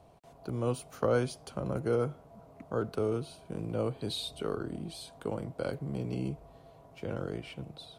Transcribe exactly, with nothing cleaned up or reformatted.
The most prized tanaga are those who know his stories going back many generations.